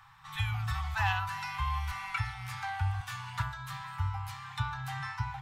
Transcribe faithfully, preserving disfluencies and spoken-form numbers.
to the valley.